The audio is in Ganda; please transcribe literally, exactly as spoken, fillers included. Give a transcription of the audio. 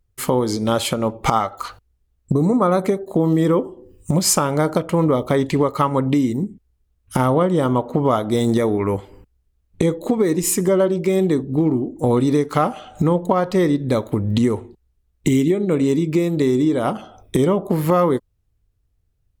Falls National Park. Bwe mumalako ekkuumiro musanga akatundu akayitibwa Kamudin awali amakubo ag'enjawulo. Ekkubo erisigala ligenda eggulu olireka n'okwata eridda ku ddyo. Eryo nno lye ligenda erira era okuvaawo